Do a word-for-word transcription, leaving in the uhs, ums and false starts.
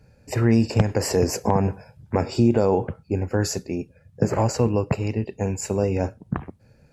Three campuses on Mahidol University is also located in Salaya.